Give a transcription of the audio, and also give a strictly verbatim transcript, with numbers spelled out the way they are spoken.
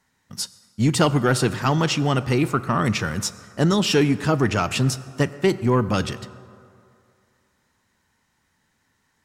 You tell Progressive how much you want to pay for car insurance, and they'll show you coverage options that fit your budget.